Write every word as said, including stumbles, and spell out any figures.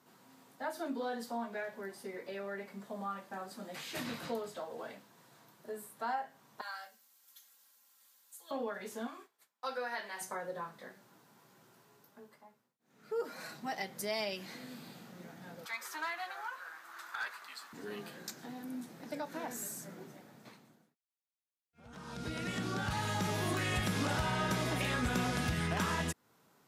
That's when blood is falling backwards through your aortic and pulmonic valves when they should be closed all the way. Is that bad? It's a little worrisome. I'll go ahead and ask for the doctor. Okay. Whew, what a day. Drinks tonight, anyone? I could use a drink. Um, I think I'll pass.